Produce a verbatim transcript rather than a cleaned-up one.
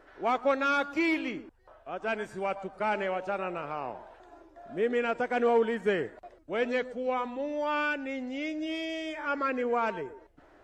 wako na akili. Acha nisiwatukane, wachana na hao. Mimi nataka niwaulize, wenye kuamua ni nyinyi ama ni wale?